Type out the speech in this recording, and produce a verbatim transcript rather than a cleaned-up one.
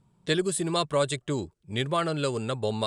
Telugu cinema project నిర్మాణంలో ఉన్న బొమ్మ.